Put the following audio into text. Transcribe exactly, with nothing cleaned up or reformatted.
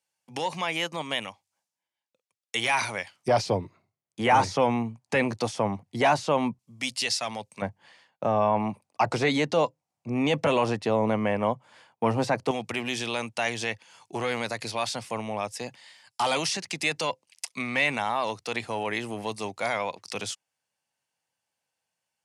Boh má jedno meno. Jahve. Ja som. Ja Aj. som ten, kto som. Ja som bytie samotné. Um, akože je to nepreložiteľné meno. Môžeme sa k tomu priblížiť len tak, že urobíme také zvláštne formulácie. Ale už všetky tieto mená, o ktorých hovoríš v úvodzovkách, ktoré sú